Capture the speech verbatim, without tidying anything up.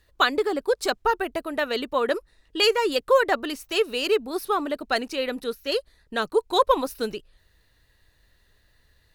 పండుగలకు చెప్పా పెట్టకుండా వెళ్లిపోవడం లేదా ఎక్కువ డబ్బులిస్తే వేరే భూస్వాములకు పని చెయ్యడం చూస్తే నాకు కోపమొస్తుంది.